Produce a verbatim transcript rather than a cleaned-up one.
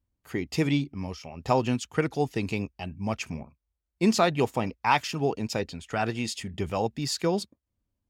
creativity, emotional intelligence, critical thinking, and much more. Inside, you'll find actionable insights and strategies to develop these skills.